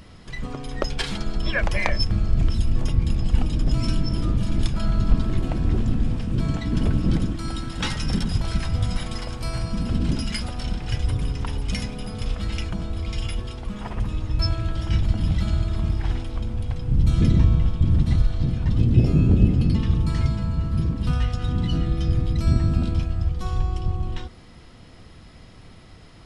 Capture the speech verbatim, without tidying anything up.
Get up there.